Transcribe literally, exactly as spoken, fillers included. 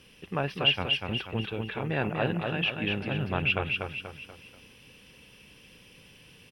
Mit Meisterschaftsrunde kam er in allen drei Spielen seiner Mannschaft.